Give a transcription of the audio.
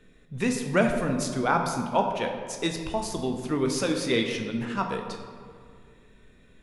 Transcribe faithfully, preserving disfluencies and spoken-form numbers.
This reference to absent objects is possible through association and habit.